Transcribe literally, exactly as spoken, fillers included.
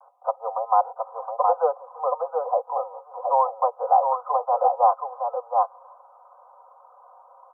gặp nhiều may mắn, gặp nhiều may mắn. Bây giờ thì xin mời bây giờ hãy cùng chúng tôi quay trở lại, quay ra lại nhạc, không gian âm nhạc.